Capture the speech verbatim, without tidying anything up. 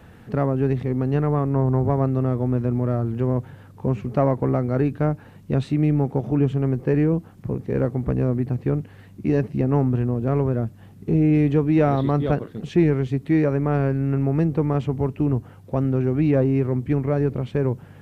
Yo dije, mañana va, no, nos va a abandonar Gómez del Moral. Yo consultaba con Langarica y así mismo con Julio Senemeterio, porque era compañero de habitación, y decía, no hombre, no, ya lo verás. Y llovía, Manta... sí, resistió, y además en el momento más oportuno, cuando llovía y rompió un radio trasero